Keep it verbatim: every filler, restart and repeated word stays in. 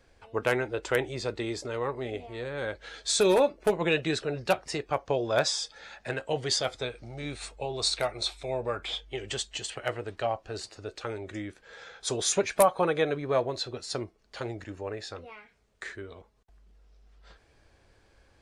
We're down in the twenties a days now, aren't we? Yeah. yeah. So what we're going to do is going to duct tape up all this, and obviously have to move all the skirtings forward, you know, just, just whatever the gap is to the tongue and groove. So we'll switch back on again a wee while once we've got some tongue and groove on, eh, Sam? Yeah. Cool.